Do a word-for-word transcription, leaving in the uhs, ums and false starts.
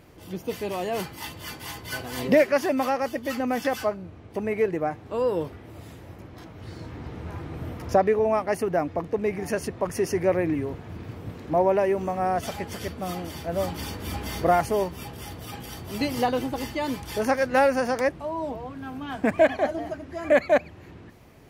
Gusto pero ayaw. Hindi, kasi makakatipid naman siya pag tumigil, di ba? Oo. Sabi ko nga kay Sudang, pag tumigil sa pagsisigarilyo, mawala yung mga sakit-sakit ng ano, braso. Hindi, lalo sa sakit yan. Sa sakit, lalo sa sakit? Oo, oo naman. Lalo sa sakit yan.